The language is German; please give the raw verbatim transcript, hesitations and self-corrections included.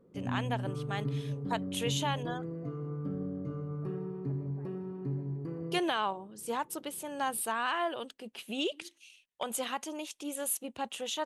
den anderen. Ich meine, Patricia, ne? Genau. Sie hat so ein bisschen nasal und gequiekt und sie hatte nicht dieses wie Patricia